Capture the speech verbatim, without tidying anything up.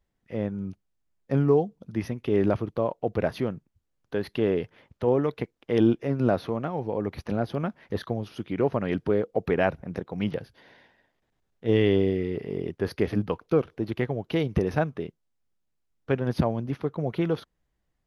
En, en Law dicen que es la fruta operación. Entonces que todo lo que él en la zona o, o lo que está en la zona es como su quirófano y él puede operar, entre comillas. Eh, entonces que es el doctor. Entonces yo quedé como, qué interesante. Pero en el Sabamundi fue como que los